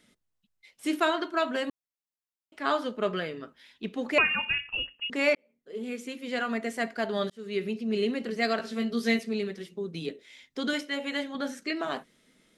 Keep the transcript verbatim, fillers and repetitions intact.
Se fala do problema, causa o problema. E por quê? Porque em Recife, geralmente, essa época do ano chovia vinte milímetros e agora está chovendo duzentos milímetros por dia. Tudo isso devido às mudanças climáticas.